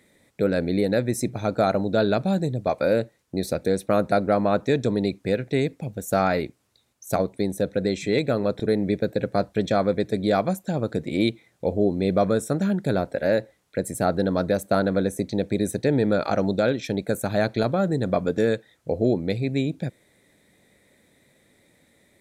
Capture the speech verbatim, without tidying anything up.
Dollar මිලියන විසිපහක අරමුදල් ලබා දෙන බව නිව් සවුත් වේල්ස් ප්‍රාන්ත අග්‍රාමාත්‍ය ඩොමිනික් පෙරටේ පවසයි. සවුත් වින්සර් ප්‍රදේශයේ ගම් වතුරෙන් විපතටපත් ප්‍රජාව වෙත ගිය අවස්ථාවකදී ඔහු මේ බව සඳහන් කළ අතර ප්‍රතිසාධන මධ්‍යස්ථානවල සිටින පිරිසට මෙම අරමුදල් ෂණික සහයක් ලබා දෙන බවද ඔහු මෙහිදී පැවසුවා.